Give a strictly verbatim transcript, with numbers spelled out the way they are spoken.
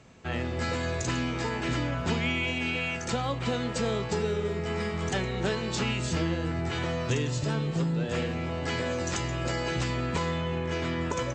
We talked until two, and then she said, "It's time for bed."